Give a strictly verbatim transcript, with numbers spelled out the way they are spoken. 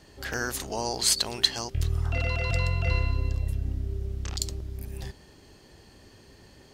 Curved walls don't help.